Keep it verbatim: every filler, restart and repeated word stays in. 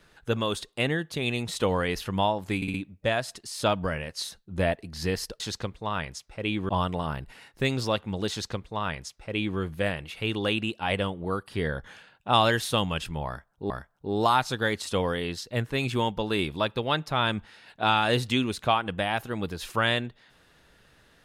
the most entertaining stories from all of the best subreddits that exist. Malicious compliance, petty online, things like malicious compliance, petty revenge, hey lady, I don't work here. Oh, there's so much more. Lots of great stories and things you won't believe. Like the one time uh, this dude was caught in a bathroom with his friend.